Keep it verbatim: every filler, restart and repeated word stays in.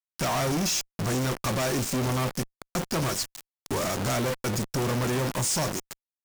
تعايش بين القبائل في مناطق التماسك. وقالت الدكتورة مريم الصادق